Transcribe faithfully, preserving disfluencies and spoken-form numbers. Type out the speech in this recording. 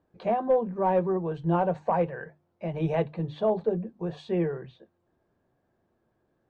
The camel driver was not a fighter, and he had consulted with Sears.